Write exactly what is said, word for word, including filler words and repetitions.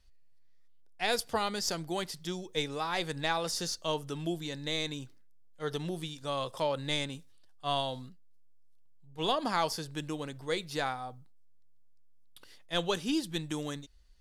As promised, I'm going to do a live analysis of the movie A Nanny, or the movie uh, called Nanny. Um, Blumhouse has been doing a great job, and what he's been doing